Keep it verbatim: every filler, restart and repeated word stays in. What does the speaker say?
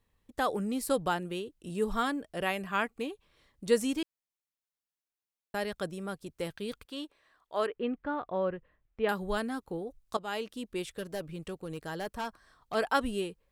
ता उन्नीस सौ बानवे यूहान राइनहार्ट ने जज़ीरे आसार क़दीमा की तहक़ीक़ की और इनका और तियाहुआना को क़बाइल की पेशकर्दा भेंटों को निकाला था और अब ये